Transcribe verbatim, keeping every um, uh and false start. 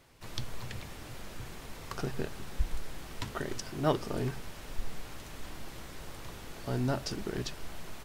Clip it. Create another clone. Align that to the grid.